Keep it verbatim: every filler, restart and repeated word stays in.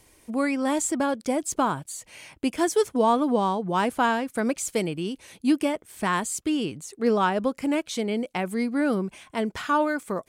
Worry less about dead spots. Because with wall-to-wall Wi-Fi from Xfinity, you get fast speeds, reliable connection in every room, and power for